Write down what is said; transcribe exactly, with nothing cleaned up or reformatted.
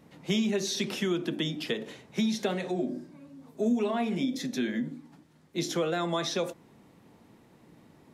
He has secured the beachhead. He's done it all. All I need to do is to allow myself